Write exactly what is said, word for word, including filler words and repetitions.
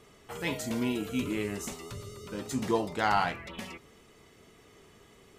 I think to me, he is the to-go guy